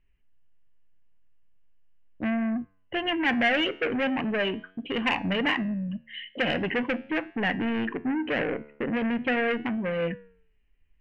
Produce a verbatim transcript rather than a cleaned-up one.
Ừ. Thế nhưng mà đấy tự nhiên mọi người, chị hỏi mấy bạn kể về cái hôm trước là đi cũng kiểu tự nhiên đi chơi xong rồi